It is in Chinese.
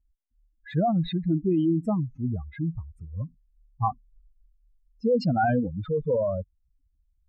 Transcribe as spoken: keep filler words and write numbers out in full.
十二时辰对应脏腑养生法则。好，接下来我们说说